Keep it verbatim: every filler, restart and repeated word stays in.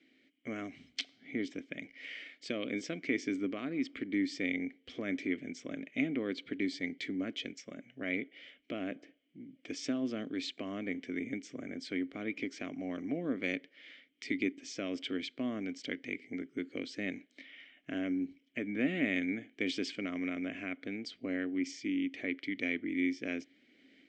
well, here's the thing. So in some cases, the body's producing plenty of insulin and or it's producing too much insulin, right? But the cells aren't responding to the insulin. And so your body kicks out more and more of it to get the cells to respond and start taking the glucose in. Um, and then there's this phenomenon that happens where we see type two diabetes as